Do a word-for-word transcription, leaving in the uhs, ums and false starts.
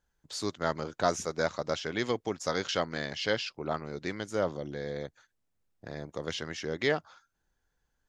מבסוט מהמרכז שדה החדש של ליברפול, צריך שם שש, כולנו יודעים את זה, אבל מקווה שמישהו יגיע.